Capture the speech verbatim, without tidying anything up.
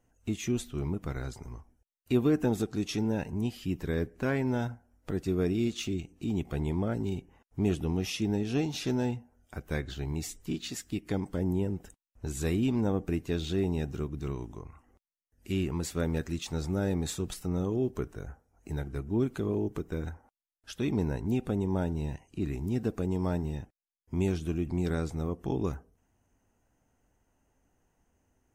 И чувствуем мы по-разному. И в этом заключена нехитрая тайна противоречий и непониманий между мужчиной и женщиной, а также мистический компонент взаимного притяжения друг к другу. И мы с вами отлично знаем из собственного опыта, иногда горького опыта, что именно непонимание или недопонимание между людьми разного пола